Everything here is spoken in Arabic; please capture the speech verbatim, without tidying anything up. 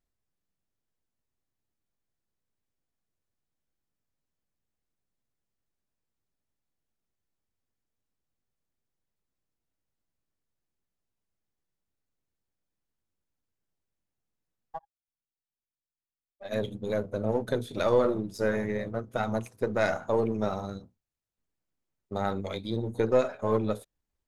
عارف بجد، انا ممكن في الاول زي ما انت عملت كده احاول مع مع المعيدين وكده، احاول